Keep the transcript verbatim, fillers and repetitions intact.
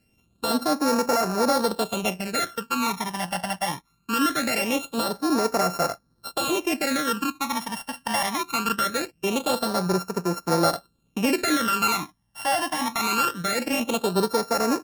పంచాయతీ ఎన్నికల మూడో విడత సందర్భంగా చిత్తమూరు తర్వాత నిమ్మగడ్డ రమేష్ కుమార్ కు లేఖ రాశారు. స్థానికేతరులు ఉద్రిక్తతను సృష్టిస్తున్నారని చంద్రబాబు ఎన్నికల సంఘం దృష్టికి తీసుకువెళ్లారు. గిరిపల్లి మండలం సోదపల్లిలో భయభ్రాంతులకు గురి చేశారని